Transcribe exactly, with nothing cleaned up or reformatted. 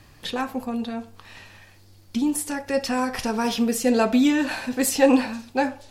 schlafen konnte. Dienstag der Tag, da war ich ein bisschen labil, ein bisschen, ne,